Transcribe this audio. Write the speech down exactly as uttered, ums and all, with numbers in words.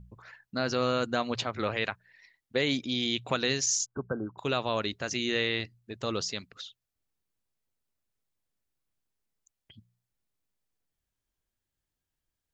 No, eso da mucha flojera. Ve, y y ¿cuál es tu película favorita así de, de todos los tiempos?